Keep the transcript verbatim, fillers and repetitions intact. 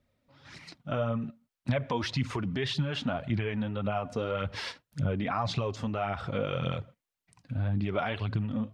Um, hè, positief voor de business. Nou, iedereen inderdaad uh, uh, die aansloot vandaag... Uh, Uh, die hebben eigenlijk een,